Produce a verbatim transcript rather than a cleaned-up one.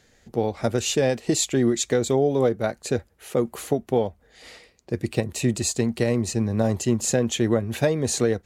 Football have a shared history which goes all the way back to folk football. They became two distinct games in the nineteenth century when famously a